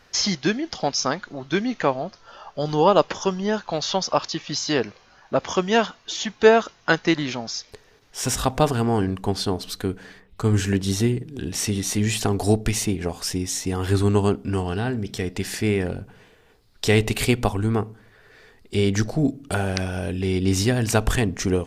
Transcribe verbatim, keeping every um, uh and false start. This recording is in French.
Si deux mille trente-cinq ou deux mille quarante, on aura la première conscience artificielle, la première super intelligence. Ça sera pas vraiment une conscience, parce que, comme je le disais, c'est, c'est juste un gros P C, genre c'est, c'est un réseau neuro- neuronal, mais qui a été fait, euh, qui a été créé par l'humain. Et du coup, euh, les, les I A, elles apprennent, tu leur,